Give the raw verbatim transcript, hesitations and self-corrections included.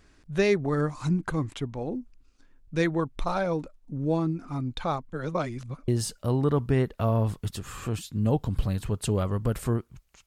They were uncomfortable. They were piled one on top of the other. Is a little bit of, it's no complaints whatsoever, but for